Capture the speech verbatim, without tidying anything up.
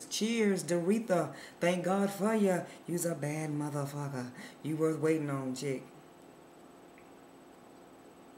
Cheers, Doretha. Thank God for ya. You's a bad motherfucker. You worth waiting on, chick.